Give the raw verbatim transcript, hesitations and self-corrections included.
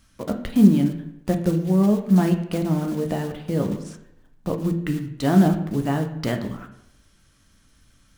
opinion that the world might get on without hills, but would be done up without Dedlock.